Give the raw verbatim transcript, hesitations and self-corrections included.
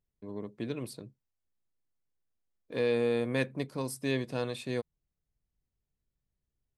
Bu grup bilir misin? Ee, Matt Nichols diye bir tane şey var.